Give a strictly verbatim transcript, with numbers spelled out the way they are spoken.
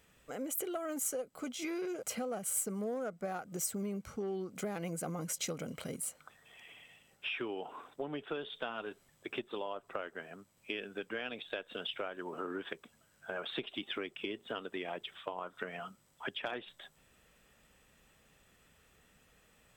Mister Lawrence, uh, could you tell us more about the swimming pool drownings amongst children, please? Sure. When we first started the Kids Alive program, yeah, the drowning stats in Australia were horrific. There were sixty-three kids under the age of five drowned. I chased